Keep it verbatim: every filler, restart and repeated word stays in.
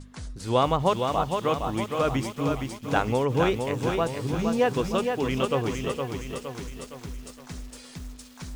যোৱা মাহত পাত্ৰত ৰুই থোৱা বীজটো ডাঙৰ হৈ এজোপা ধুনীয়া গছত পৰিণত হৈছে।